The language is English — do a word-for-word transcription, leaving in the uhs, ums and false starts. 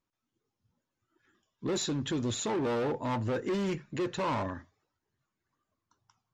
Listen to the solo of the E guitar.